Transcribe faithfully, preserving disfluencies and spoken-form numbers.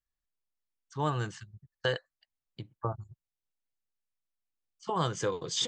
そうなんですよ。で、いっぱいそうなんですよ。趣